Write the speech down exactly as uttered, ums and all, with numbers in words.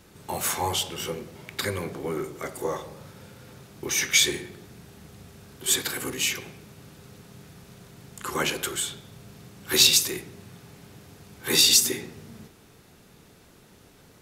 En France, nous sommes très nombreux à croire au succès de cette révolution. Courage à tous. Résistez. Résistez.